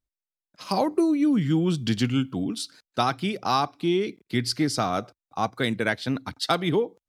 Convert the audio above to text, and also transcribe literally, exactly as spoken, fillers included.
how do you use digital tools ताकि आपके kids के साथ आपका इंटरेक्शन अच्छा भी हो